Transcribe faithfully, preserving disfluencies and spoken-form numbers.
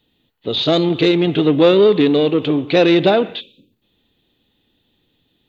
The Son came into the world in order to carry it out.